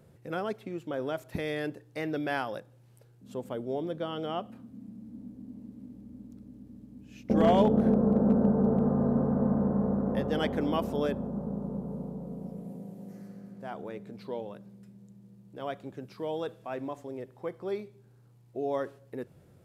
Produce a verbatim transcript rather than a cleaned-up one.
And I like to use my left hand and the mallet. So if I warm the gong up, stroke, and then I can muffle it that way, control it. Now I can control it by muffling it quickly or in a